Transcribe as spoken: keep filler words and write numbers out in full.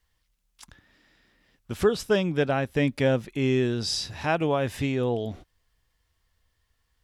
The first thing that I think of is, how do I feel